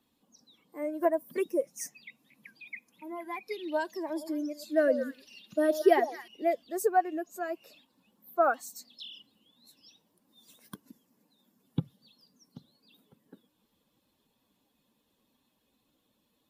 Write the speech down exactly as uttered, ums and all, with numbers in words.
And then you gotta flick it. I know that didn't work because I was doing it slowly. But yeah, let, this is what it looks like fast.